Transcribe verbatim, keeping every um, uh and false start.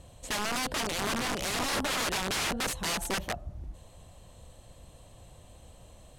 ސަމަނީކަން އެނަމުން އޭނާގެ ރަނގަޅަށްވެސް ހާސްވެފަ